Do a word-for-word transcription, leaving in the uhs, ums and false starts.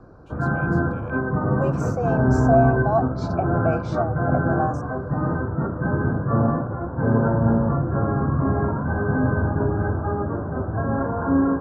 We've seen so much innovation in the last...